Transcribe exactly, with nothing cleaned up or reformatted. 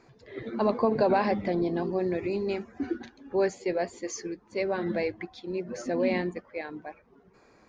Abakobwa bahatanye na Honorine bose baserutse bambaye Bikini gusa we yanze kuyambara.